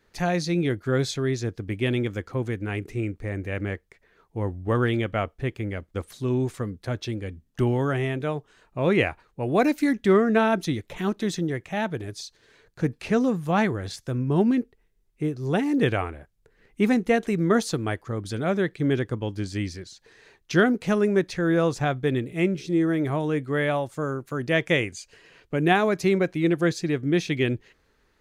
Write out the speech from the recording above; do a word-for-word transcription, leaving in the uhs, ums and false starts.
Prioritizing your groceries at the beginning of the COVID nineteen pandemic or worrying about picking up the flu from touching a door handle? Oh, yeah. Well, what if your doorknobs or your counters in your cabinets could kill a virus the moment it landed on it? Even deadly MRSA microbes and other communicable diseases. Germ-killing materials have been an engineering holy grail for, for decades. But now a team at the University of Michigan